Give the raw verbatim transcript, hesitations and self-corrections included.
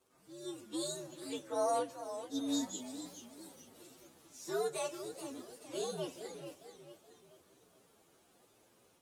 is being recorded immediately so that we can benefit